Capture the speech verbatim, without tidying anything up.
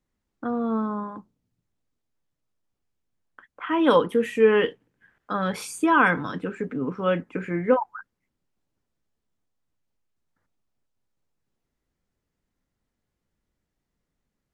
嗯，它有就是，呃，馅儿嘛，就是比如说就是肉。